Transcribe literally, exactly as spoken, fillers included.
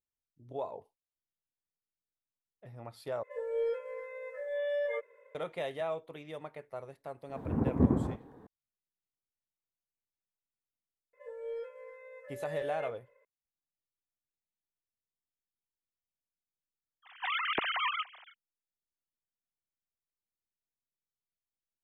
Wow, es demasiado. Creo que haya otro idioma que tardes tanto en aprenderlo, sí. Quizás el árabe.